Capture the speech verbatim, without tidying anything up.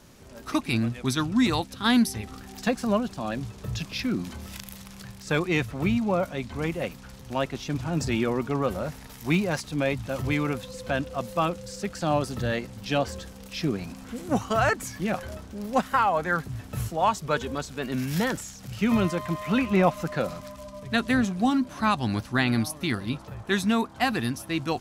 Cooking was a real time saver. It takes a lot of time to chew. So if we were a great ape, like a chimpanzee or a gorilla, we estimate that we would have spent about six hours a day just chewing. What? Yeah. Wow, their floss budget must have been immense. Humans are completely off the curve. Now, there's one problem with Wrangham's theory. There's no evidence they built